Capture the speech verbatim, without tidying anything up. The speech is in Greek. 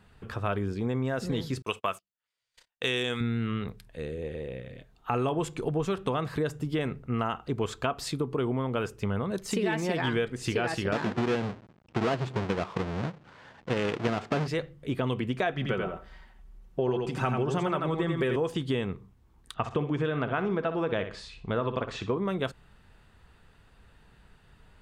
καθαρίζεις. Είναι μια συνεχής mm. προσπάθεια. Ε, ε, αλλά όπως, όπως ο Ερντογάν χρειάστηκε να υποσκάψει το προηγούμενο κατεστημένο, έτσι σιγά, και μια κυβέρνηση σιγά σιγά, σιγά, που πήρε τουλάχιστον δέκα χρόνια, ε, για να φτάσει σε ικανοποιητικά επίπεδα. Ολοκλη... Θα μπορούσαμε να πούμε ότι εμπεδόθηκε αυτό που ήθελε να κάνει μετά το δεκαέξι, μετά το πραξικόπημα.